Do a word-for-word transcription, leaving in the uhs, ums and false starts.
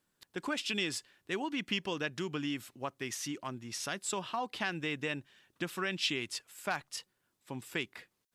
The question is, there will be people that do believe what they see on these sites, so how can they then differentiate fact from fake?